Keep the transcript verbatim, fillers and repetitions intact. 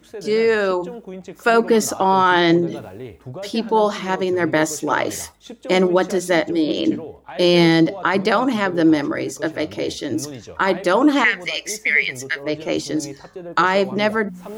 do focus on people having their best life. And what does that mean? And I don't have the memories of vacations. I don't have the experience of vacations. I've never